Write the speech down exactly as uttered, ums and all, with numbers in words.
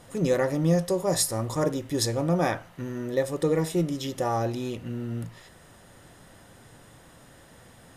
Quindi ora che mi hai detto questo, ancora di più, secondo me, mh, le fotografie digitali, mh,